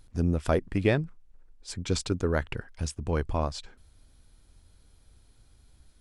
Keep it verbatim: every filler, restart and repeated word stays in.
Then the fight began, suggested the rector as the boy paused.